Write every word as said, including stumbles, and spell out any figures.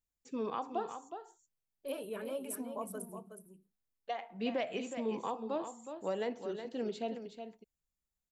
اسم مقبس. ايه يعني ايه جسم مقبض دي؟ لا، بيبقى اسمه مقبس ولا انت تقصدي المشلتت؟